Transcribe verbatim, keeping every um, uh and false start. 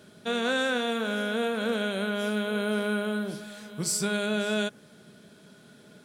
Hüseyin